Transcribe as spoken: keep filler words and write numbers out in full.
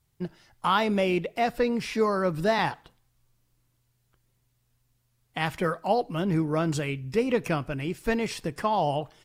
I made effing sure of that. After Altman, who runs a data company, finished the call,